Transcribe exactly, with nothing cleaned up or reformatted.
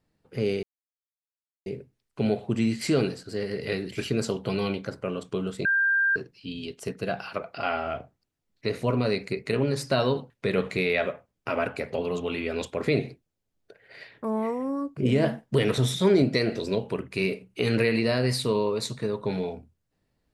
eh, eh, como jurisdicciones, o sea, eh, regiones autonómicas para los pueblos y, y etcétera, a- a- de forma de que crear un estado, pero que ab- abarque a todos los bolivianos por fin. Ok. Y ya, bueno, esos son intentos, ¿no? Porque en realidad eso, eso quedó como